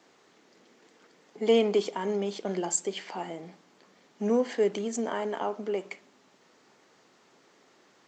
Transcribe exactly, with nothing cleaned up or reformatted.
Lehn dich an mich und lass dich fallen, nur für diesen einen Augenblick.